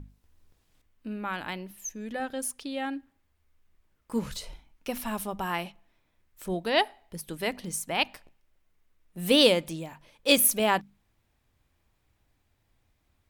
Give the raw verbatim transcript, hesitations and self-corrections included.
Mal einen Fühler riskieren? Gut, Gefahr vorbei. Vogel, bist du wirklich weg? Wehe dir, iss wer...